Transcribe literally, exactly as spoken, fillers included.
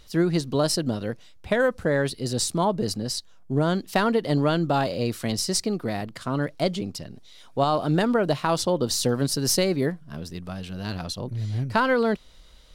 through his Blessed Mother, Paraprayers is a small business run, founded and run by a Franciscan grad, Connor Edgington. While a member of the household of Servants of the Savior, I was the advisor of that household, Amen. Connor learned